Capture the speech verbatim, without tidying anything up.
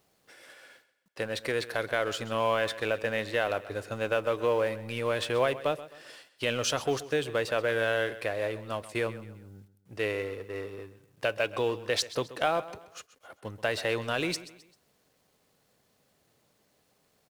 Tenéis que descargar, o si no es que la tenéis ya, la aplicación de DataGo en iOS o iPad, y en los ajustes vais a ver que hay una opción de, de DataGo Desktop App, apuntáis ahí una lista